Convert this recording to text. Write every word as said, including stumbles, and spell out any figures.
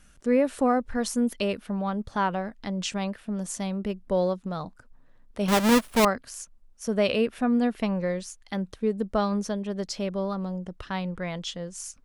Three or four persons ate from one platter and drank from the same big bowl of milk. They had no forks, so they ate from their fingers and threw the bones under the table among the pine branches.